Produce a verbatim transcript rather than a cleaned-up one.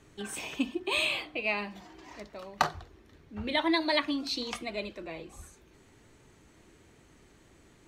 Teka, ito. Bili ako ng malaking cheese na ganito, guys.